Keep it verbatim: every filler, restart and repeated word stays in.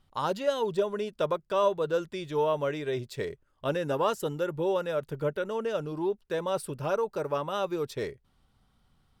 આજે આ ઉજવણી તબક્કાઓ બદલતી જોવા મળી રહી છે અને નવા સંદર્ભો અને અર્થઘટનોને અનુરૂપ તેમાં સુધારો કરવામાં આવ્યો છે.